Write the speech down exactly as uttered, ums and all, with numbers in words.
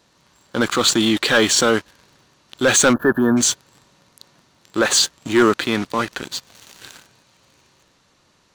and across the U K, so less amphibians, less European vipers.